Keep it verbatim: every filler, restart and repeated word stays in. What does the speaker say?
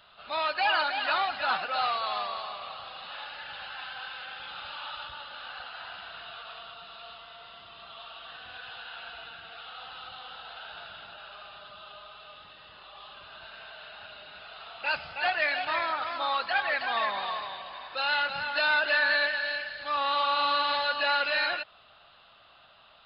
مادرم یا زهرا بستر ما مادر ما بستر